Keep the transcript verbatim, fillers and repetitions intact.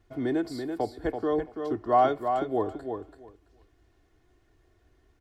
minutes for petrol to drive to work.